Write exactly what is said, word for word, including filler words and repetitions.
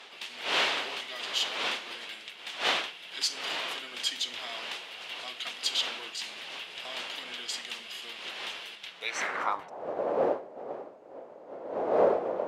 organize a show and it's important for them to teach them how, how competition works and how important it is to get on the field. Basic comp.